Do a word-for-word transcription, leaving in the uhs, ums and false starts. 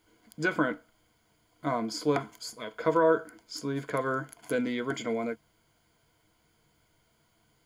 different um, sleeve, cover art, sleeve cover than the original one.